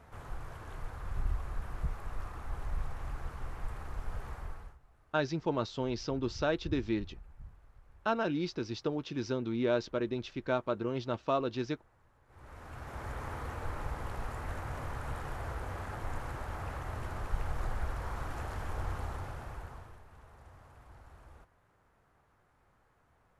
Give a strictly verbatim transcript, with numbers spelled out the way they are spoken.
As informações são do site D Verde. Analistas estão utilizando I As para identificar padrões na fala de execução.